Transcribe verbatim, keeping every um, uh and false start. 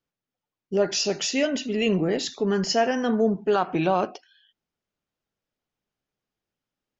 Les seccions bilingües començaren amb un pla pilot